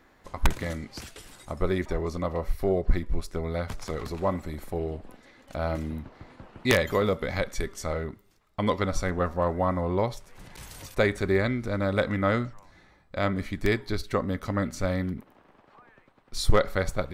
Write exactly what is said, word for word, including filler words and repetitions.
up against, I believe there was another four people still left, so it was a one v four. Um, yeah, it got a little bit hectic, so I'm not going to say whether I won or lost. Stay to the end and uh, let me know um, if you did. Just drop me a comment saying Sweatfest at the